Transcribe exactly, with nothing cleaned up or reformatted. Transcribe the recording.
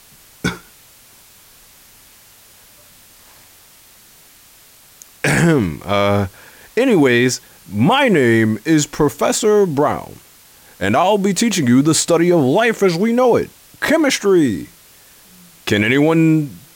uh, anyways, my name is Professor Brown, and I'll be teaching you the study of life as we know it, chemistry. Can anyone